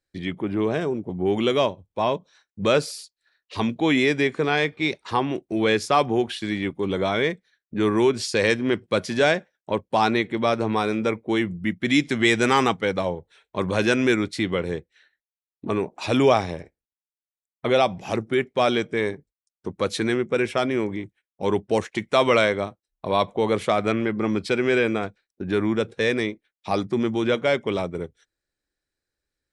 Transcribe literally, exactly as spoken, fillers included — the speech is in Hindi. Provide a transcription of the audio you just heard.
जी को जो है उनको भोग लगाओ, पाओ। बस हमको ये देखना है कि हम वैसा भोग श्री जी को लगावें जो रोज सहज में पच जाए और पाने के बाद हमारे अंदर कोई विपरीत वेदना ना पैदा हो और भजन में रुचि बढ़े। मानो हलवा है, अगर आप भरपेट पा लेते हैं तो पचने में परेशानी होगी और वो पौष्टिकता बढ़ाएगा। अब आपको अगर साधन में ब्रह्मचर्य में रहना है तो जरूरत है नहीं, फालतू में बोझा काहे को लाद रहे।